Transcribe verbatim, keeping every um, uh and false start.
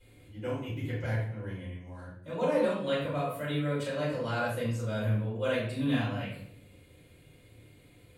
You don't need to get back in the ring anymore. And what I don't like about Freddie Roach, I like a lot of things about him, but what I do not like